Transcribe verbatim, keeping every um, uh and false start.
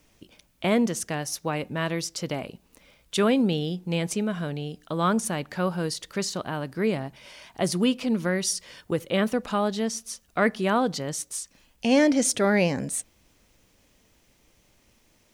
and discuss why it matters today. Join me, Nancy Mahoney, alongside co-host Crystal Alegria, as we converse with anthropologists, archaeologists, and historians